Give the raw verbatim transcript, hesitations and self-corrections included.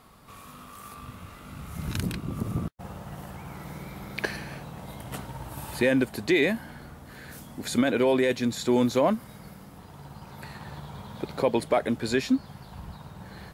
It's the end of today. We've cemented all the edging stones on, put the cobbles back in position.